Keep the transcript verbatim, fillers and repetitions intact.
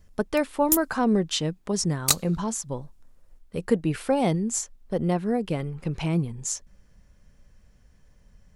But their former comradeship was now impossible. They could be friends, but never again companions.